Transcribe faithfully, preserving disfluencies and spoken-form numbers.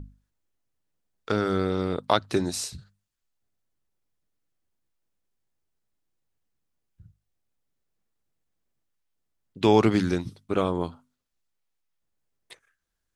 Ee, Akdeniz. Doğru bildin. Bravo.